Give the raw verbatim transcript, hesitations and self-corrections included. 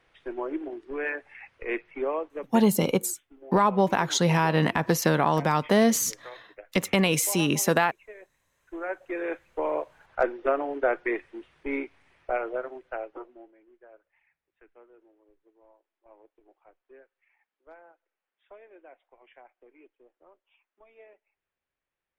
What is it? It's Rob Wolf actually had an episode all about this. It's N A C, so that...